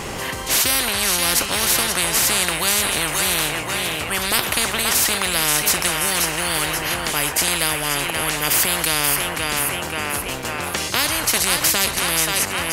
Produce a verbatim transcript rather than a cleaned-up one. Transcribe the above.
Feeling you has also been seen when it rains, remarkably similar to the one worn by Dilawan on my finger. Adding to the excitement,